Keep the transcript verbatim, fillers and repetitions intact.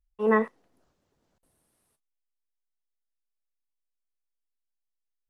นะ